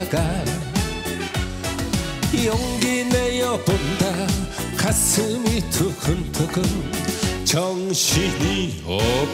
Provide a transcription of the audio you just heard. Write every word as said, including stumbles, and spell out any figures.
용기 내어 본다. 가슴이 두근두근 정신이 없